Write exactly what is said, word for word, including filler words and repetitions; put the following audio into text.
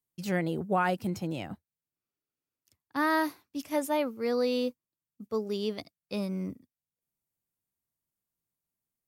journey? Why continue? Uh, because I really believe in